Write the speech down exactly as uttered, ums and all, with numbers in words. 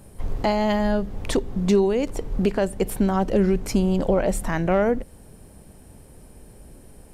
uh, to do it because it's not a routine or a standard.